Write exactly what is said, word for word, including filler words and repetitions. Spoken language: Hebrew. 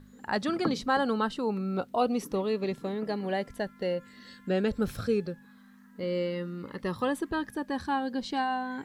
הג'ונגל נשמע לנו משהו מאוד מסתורי, ולפעמים גם אולי קצת באמת מפחיד. אתה יכול לספר קצת איך ההרגשה